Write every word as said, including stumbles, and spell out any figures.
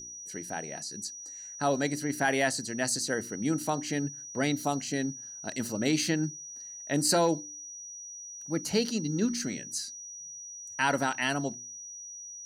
three fatty acids. How omega three fatty acids are necessary for immune function, brain function, uh, inflammation. And so we're taking the nutrients out of our animal